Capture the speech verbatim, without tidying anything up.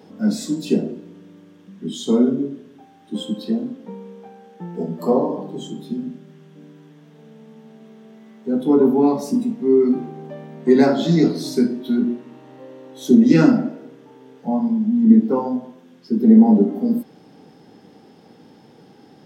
un soutien. Le sol te soutient, ton corps te soutient. Et à toi de voir si tu peux élargir cette, ce lien en y mettant cet élément de confiance.